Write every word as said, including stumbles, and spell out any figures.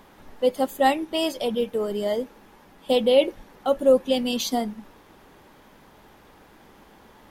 with a front-page editorial headed "A Proclamation".